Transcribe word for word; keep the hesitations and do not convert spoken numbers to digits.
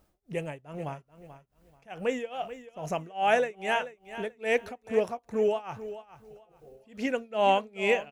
ยังไงบ้างวะแขกไม่เยอะสองสามร้อยอะไรอย่างเงี้ยเล็กๆครอบครัวครอบครัวพี่ๆน้องๆอย่างเงี้ย